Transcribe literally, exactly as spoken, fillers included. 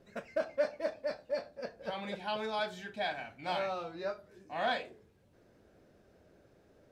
How many how many lives does your cat have? Nine. Uh, yep. All right.